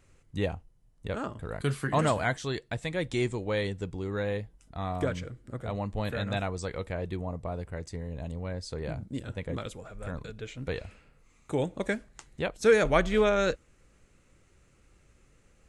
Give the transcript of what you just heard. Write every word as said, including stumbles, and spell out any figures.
Yeah. Yep. Oh, correct. Good for you. Oh no, actually, I think I gave away the Blu-ray. Um, gotcha. Okay. At one point, Fair and enough. Then I was like, okay, I do want to buy the Criterion anyway. So yeah, yeah. I think I might as well have that currently. Edition. But yeah. Cool. Okay. Yep. So yeah, why'd you uh?